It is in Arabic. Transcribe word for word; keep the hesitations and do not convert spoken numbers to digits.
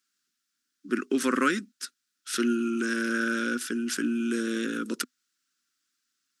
بالاوفر رايد في ال في ال في البطاريه